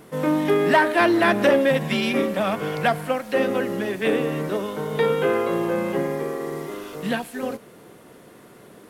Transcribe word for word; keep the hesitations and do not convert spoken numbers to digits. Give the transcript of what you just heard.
La gala de Medina, la flor de Olmedo, la flor